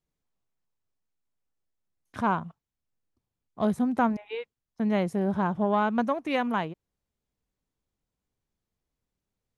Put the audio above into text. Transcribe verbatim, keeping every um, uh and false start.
ค่ะโอ้ยส้มตำนี้ส่วนใหญ่ซื้อค่ะเพราะว่ามันต้องเตรียมหลาย